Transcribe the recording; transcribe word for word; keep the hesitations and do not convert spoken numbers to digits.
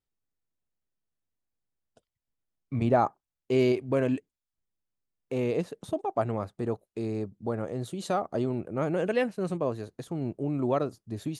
Mira, eh, bueno, el- eh, es- son papas nomás, pero eh, bueno, en Suiza hay un, no, no, en realidad no son papas, es un, un lugar de Suiza